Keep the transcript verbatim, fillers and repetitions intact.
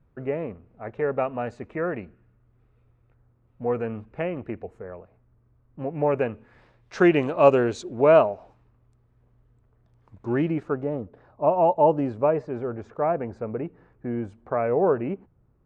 gain. I care about my security more than paying people fairly, more than treating others well. Greedy for gain. All, all, all these vices are describing somebody whose priority